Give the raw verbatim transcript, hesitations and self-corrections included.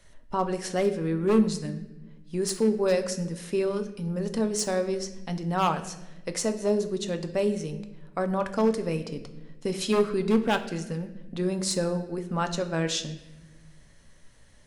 Public slavery ruins them. Useful works in the field, in military service, and in arts, except those which are debasing, are not cultivated, the few who do practice them doing so with much aversion.